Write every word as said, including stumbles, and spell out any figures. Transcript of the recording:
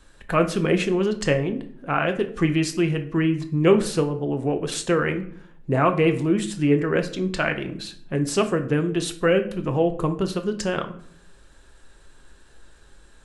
Consummation was attained. I, that previously had breathed no syllable of what was stirring, now gave loose to the interesting tidings, and suffered them to spread through the whole compass of the town.